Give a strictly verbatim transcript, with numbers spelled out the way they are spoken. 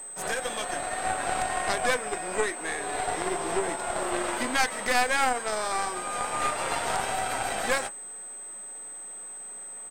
Devin looking? Uh, Devin looking great, man. He looking great. He knocked the guy down. Uh,